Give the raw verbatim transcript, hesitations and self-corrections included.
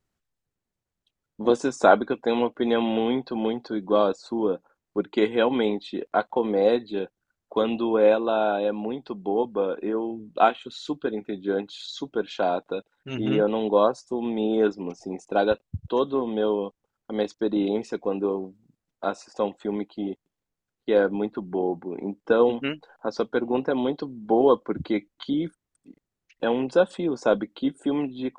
Você sabe que eu tenho uma opinião muito, muito igual à sua, porque realmente a comédia, quando ela é muito boba, eu acho super entediante, super chata, e Uhum. eu não gosto mesmo, assim, estraga todo o meu a minha experiência quando eu assisto a um filme que que é muito bobo. Então, Uhum. a sua pergunta é muito boa, porque que é um desafio, sabe? Que filme de